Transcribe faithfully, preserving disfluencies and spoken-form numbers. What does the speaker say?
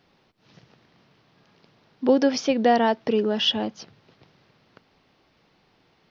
Буду всегда рад приглашать.